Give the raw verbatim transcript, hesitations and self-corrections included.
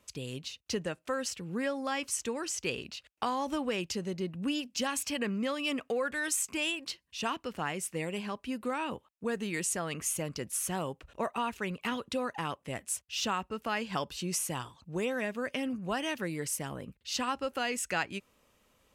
stage to the first real-life store stage, all the way to the did we just hit a million orders stage. Shopify's there to help you grow. Whether you're selling scented soap or offering outdoor outfits, Shopify helps you sell. Wherever and whatever you're selling, Shopify's got you